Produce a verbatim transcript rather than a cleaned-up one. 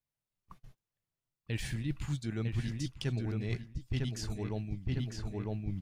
Elle fut l'épouse de l'homme politique camerounais Félix Roland Moumi.